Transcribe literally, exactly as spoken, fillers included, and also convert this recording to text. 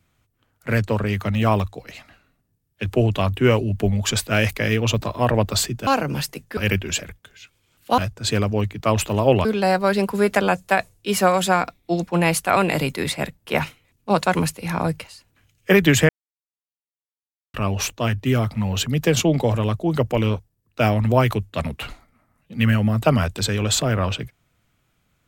retoriikan jalkoihin. Että puhutaan työuupumuksesta ja ehkä ei osata arvata sitä. Varmasti kyllä. Erityisherkkyys. Va- että siellä voikin taustalla olla. Kyllä, ja voisin kuvitella, että iso osa uupuneista on erityisherkkiä. Olet varmasti ihan oikeassa. Erityisherkkyys tai diagnoosi. Miten sun kohdalla, kuinka paljon tämä on vaikuttanut? Nimenomaan tämä, että se ei ole sairaus.